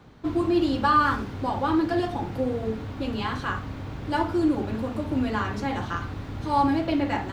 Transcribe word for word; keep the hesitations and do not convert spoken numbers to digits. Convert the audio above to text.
พูดไม่ดีบ้างบอกว่ามันก็เรื่องของกูอย่างเงี้ยค่ะแล้วคือหนูเป็นคนควบคุมเวลาไม่ใช่เหรอคะพอมันไม่เป็นไปแบบนั้น